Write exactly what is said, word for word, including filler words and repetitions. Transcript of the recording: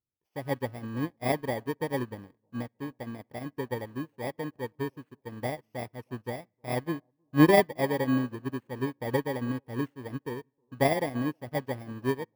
ಶಹಜಹಾನ್ ಆದ್ರಾಜ ತೆರಳಿದನು ಮತ್ತು ತನ್ನ ಪ್ರಾಂತ್ಯಗಳಲ್ಲಿ ಸ್ವಾತಂತ್ರ್ಯ ಘೋಷಿಸಿಕೊಂಡ ಶಾಹ ಶುಜಾ ಹಾಗೂ ಮುರಾದ್ ಅವರನ್ನು ಎದುರಿಸಲು ಪಡೆಗಳನ್ನು ಕಳಿಸುವಂತೆ ದಾರಾನು ಶಹಜಹಾನ್ಗೆ